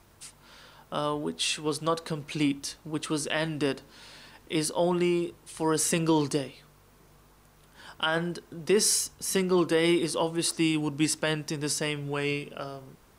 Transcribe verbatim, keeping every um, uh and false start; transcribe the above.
uh, which was not complete, which was ended, is only for a single day. And this single day is obviously would be spent in the same way um,